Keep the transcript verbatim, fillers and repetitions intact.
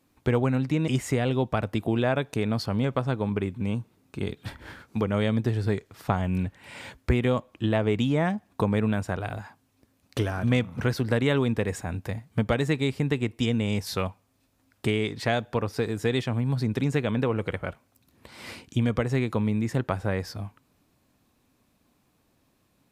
Pero bueno, él tiene ese algo particular que, no sé, a mí me pasa con Britney, que, bueno, obviamente yo soy fan, pero la vería comer una ensalada. Claro. Me resultaría algo interesante. Me parece que hay gente que tiene eso, que ya por ser ellos mismos intrínsecamente vos lo querés ver. Y me parece que con Vin Diesel pasa eso.